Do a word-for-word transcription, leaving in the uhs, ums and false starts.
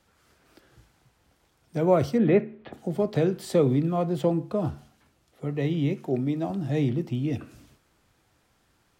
Det var ikke lett å fortelle sauene vi hadde sonka, for de gikk om innan hele tiden.